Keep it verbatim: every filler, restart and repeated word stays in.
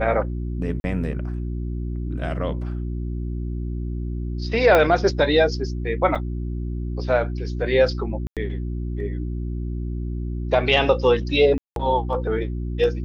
Claro. Depende de la, la ropa. Sí, además estarías, este, bueno, o sea, estarías como que, que cambiando todo el tiempo, te verías